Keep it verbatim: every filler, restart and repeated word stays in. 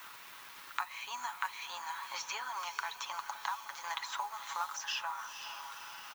Афина, Афина, сделай мне картинку там, где нарисован флаг США.